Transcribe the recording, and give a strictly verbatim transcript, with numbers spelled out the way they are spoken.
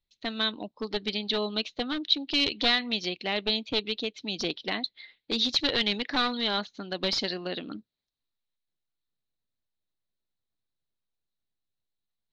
istemem, okulda birinci olmak istemem çünkü gelmeyecekler, beni tebrik etmeyecekler. E, hiçbir önemi kalmıyor aslında başarılarımın.